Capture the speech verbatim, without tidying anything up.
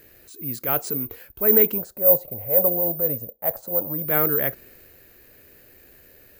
He's got some playmaking skills. He can handle a little bit. He's an excellent rebounder.